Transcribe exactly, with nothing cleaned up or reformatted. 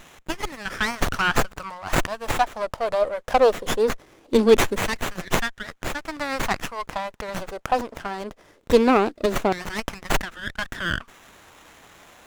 Even in the highest class of the mollusca, the cephalopoda or cuttlefishes, in which the sexes are separate, secondary sexual characters of the present kind do not, as far as I can discover, occur.